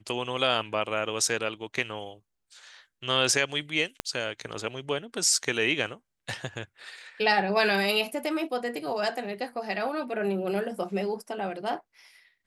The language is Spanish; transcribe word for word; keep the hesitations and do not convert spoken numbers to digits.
uno la va a embarrar o hacer algo que no, no sea muy bien, o sea, que no sea muy bueno, pues que le diga, ¿no? Claro, bueno, en este tema hipotético voy a tener que escoger a uno, pero ninguno de los dos me gusta, la verdad.